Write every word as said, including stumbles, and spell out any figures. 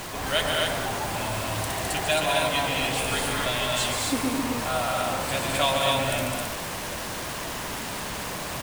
record. Took that long to get me these freaking things. Uh, had to call in and